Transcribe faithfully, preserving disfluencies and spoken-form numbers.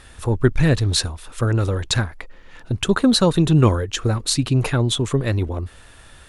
therefore prepared himself for another attack, and took himself into Norwich without seeking counsel from anyone.